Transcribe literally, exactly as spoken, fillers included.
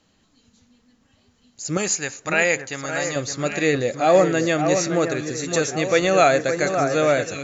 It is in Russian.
В смысле в проекте мы на нем смотрели, а он на нем не смотрится, сейчас не поняла, это как называется.